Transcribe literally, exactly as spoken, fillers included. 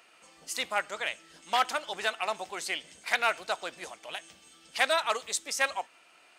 Steve হাৰ্টগেৰে marathon অভিযান আৰম্ভ কৰিছিল সেনাৰ দুটাকৈ বৃহৎ দলে সেনা আৰু স্পেচিয়েল